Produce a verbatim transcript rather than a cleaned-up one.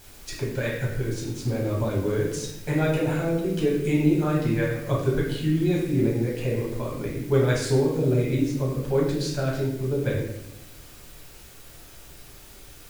to convey a person's manner by words, and I can hardly give any idea of the peculiar feeling that came upon me when I saw the ladies on the point of starting for the bank.